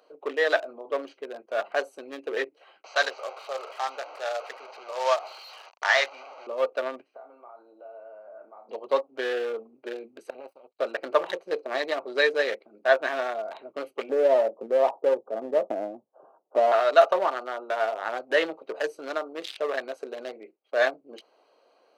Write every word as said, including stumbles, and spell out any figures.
في الكلية لأ، الموضوع مش كده، أنت حاسس إن أنت بقيت سَلِس أكتر، عندك فكرة اللي هو عادي، اللي هو تمام بتتعامل مع ال مع الضغوطات ب ب بسلاسة أكتر، لكن طبعًا الحتّة الاجتماعية دي أنا كنت زيي زيك، أنت عارف إن إحنا إحنا كنا في كلية كلية واحدة والكلام ده، آه. فلأ طبعًا أنا ال أنا دايمًا كنت باحس إن أنا مش شبه الناس اللي هناك دي، فاهم؟ مش